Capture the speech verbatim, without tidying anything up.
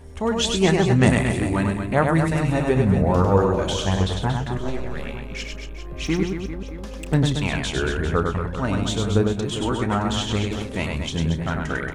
Towards the end of May, when everything had been more or less satisfactorily arranged, she answered her complaints of the disorganized state of things in the country.